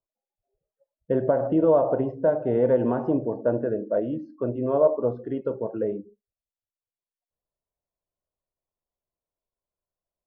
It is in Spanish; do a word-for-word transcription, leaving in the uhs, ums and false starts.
El partido aprista, que era el más importante del país, continuaba proscrito por ley.